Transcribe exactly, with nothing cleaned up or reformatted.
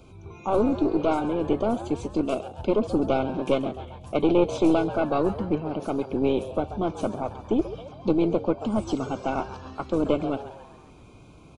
අවුරුදු උදානය දෙදාස් විසි තුන පෙර සූදානම ගැන ඇඩිලේඩ් ශ්‍රී ලංකා බෞද්ධ විහාර කමිටුවේ වත්මත් සභාපති දුමින්ද කොට්ටහච්චි මහතා අපව දැනුවත්